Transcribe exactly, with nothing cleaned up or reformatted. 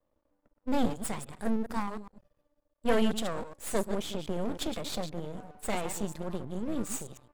内在的恩高。有一种似乎是留置的圣灵在信徒里面运行，